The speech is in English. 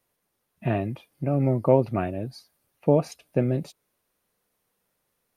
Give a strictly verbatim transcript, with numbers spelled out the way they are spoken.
And, no more gold miners, forced the mint.